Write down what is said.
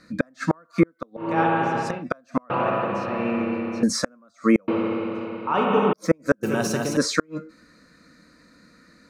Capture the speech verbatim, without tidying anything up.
benchmark here to look at is the same benchmark I've been saying since cinemas reopened. I don't think the domestic industry